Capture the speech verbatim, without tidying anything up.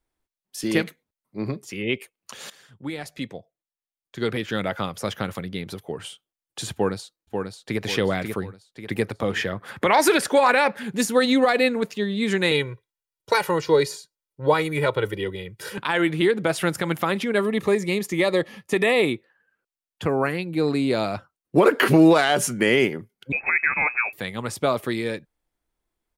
Sick. Mm-hmm. Sick. We ask people to go to patreon.com slash kind of funny games, of course, to support us, support us, to get the show ad free, to get, to get the post show, but also to squad up. This is where you write in with your username, platform of choice, why you need help in a video game. I read here, the best friends come and find you, and everybody plays games together. Today, Tarangulia. What a cool ass name. Thing. I'm going to spell it for you.